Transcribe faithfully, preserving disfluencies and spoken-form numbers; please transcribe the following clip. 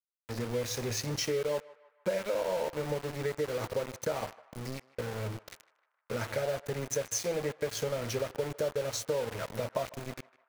devo essere sincero, però a mio modo di vedere la qualità di eh, la caratterizzazione del personaggio, la qualità della storia da parte di